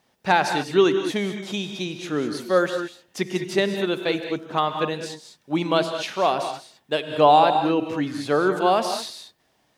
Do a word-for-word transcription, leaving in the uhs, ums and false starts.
passage, really two key, key truths. First, to contend for the faith with confidence, we must trust that God will preserve us